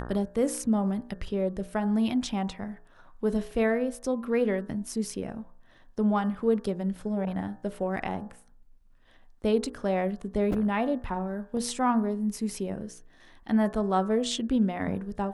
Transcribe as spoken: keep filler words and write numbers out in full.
But at this moment appeared the friendly enchanter, with a fairy still greater than Soussio, the one who had given Florina the four eggs. They declared that their united power was stronger than Soussio's, and that the lovers should be married without